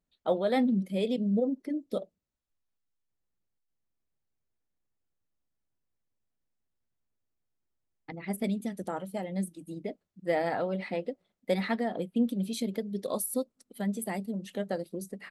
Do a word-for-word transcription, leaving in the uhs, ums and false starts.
اولا متهيألي ممكن ت... انا حاسه ان انت هتتعرفي على ناس جديده، ده اول حاجه. تاني حاجه اي ثينك ان في شركات بتقسط، فانت ساعتها المشكله بتاعت الفلوس